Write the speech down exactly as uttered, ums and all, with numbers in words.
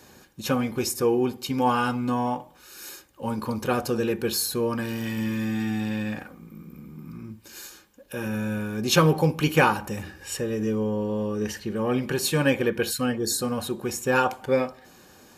diciamo in questo ultimo anno ho incontrato delle persone eh, diciamo complicate, se le devo descrivere. Ho l'impressione che le persone che sono su queste app